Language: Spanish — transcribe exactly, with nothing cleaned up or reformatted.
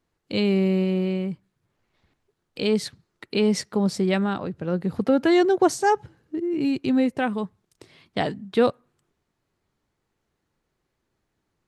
Eh, es, es, ¿cómo se llama? Uy, perdón, que justo me está llegando un WhatsApp y, y me distrajo. Ya, yo,